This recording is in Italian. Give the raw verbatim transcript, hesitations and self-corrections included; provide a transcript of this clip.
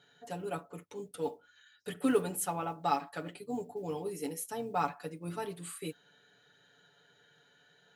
Allora a quel punto per quello pensavo alla barca, perché comunque uno così se ne sta in barca, ti puoi fare i tuffe